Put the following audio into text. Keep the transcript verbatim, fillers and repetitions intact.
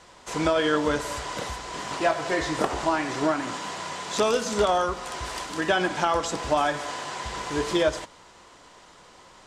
familiar with the applications that the client is running. So this is our redundant power supply for the T S